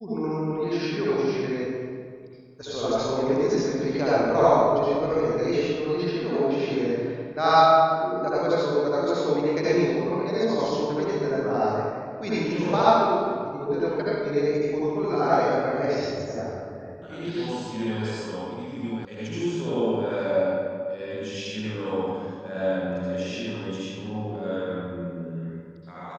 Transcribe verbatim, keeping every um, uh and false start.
tu non riesci più a uscire, adesso la sto ovviamente semplificando, però oggettivamente riesci, non riesci più a uscire da, da questo, da questo meccanismo, un meccanismo assolutamente naturale. Quindi il fatto di poter capire e controllare per me è essenziale. Io ti posso dire questo, è giusto eh, il ciclo, ehm, il ciclo, il ciclo ehm,